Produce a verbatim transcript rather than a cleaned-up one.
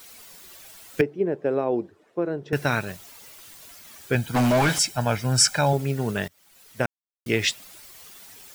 Pe tine te laud fără încetare. Pentru mulți am ajuns ca o minune, dar ești